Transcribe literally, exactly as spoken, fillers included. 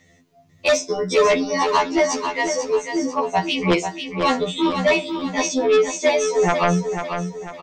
Esto llevaría a clasificaciones incompatibles cuando sus delimitaciones se solapan.